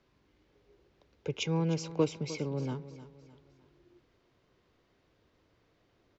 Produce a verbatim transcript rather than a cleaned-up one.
почему у нас в космосе луна